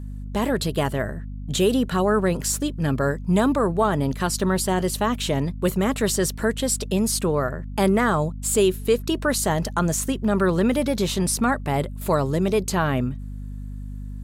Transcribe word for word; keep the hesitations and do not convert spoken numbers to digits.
better together. J D Power ranks Sleep Number number one in customer satisfaction with mattresses purchased in-store. And now, save fifty percent on the Sleep Number Limited Edition Smart Bed for a limited time.